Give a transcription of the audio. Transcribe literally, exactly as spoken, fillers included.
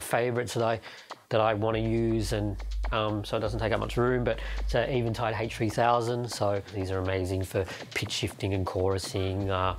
favorites that I that I want to use, and um, so it doesn't take up much room. But it's an Eventide H three thousand, so these are amazing for pitch shifting and chorusing. Uh,